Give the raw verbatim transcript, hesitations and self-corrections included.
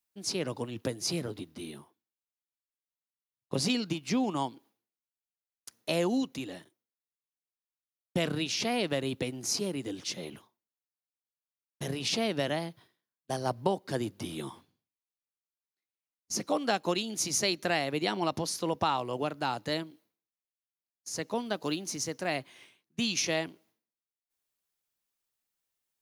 pensiero con il pensiero di Dio. Così il digiuno è utile per ricevere i pensieri del cielo, per ricevere dalla bocca di Dio. Seconda Corinzi sei tre, vediamo l'Apostolo Paolo, guardate. Seconda Corinzi sei tre dice: